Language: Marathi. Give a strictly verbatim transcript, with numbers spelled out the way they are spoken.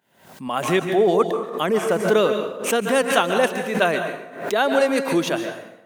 माझे पोट आणि सत्र सध्या चांगल्या स्थितीत आहेत, त्यामुळे मी खुश आहे.